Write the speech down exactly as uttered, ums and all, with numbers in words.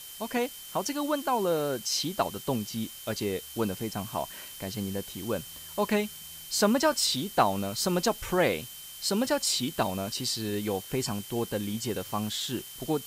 OK， 好，这个问到了祈祷的动机，而且问得非常好，感谢您的提问。OK， 什么叫祈祷呢？什么叫 pray？ 什么叫祈祷呢？其实有非常多的理解的方式，不过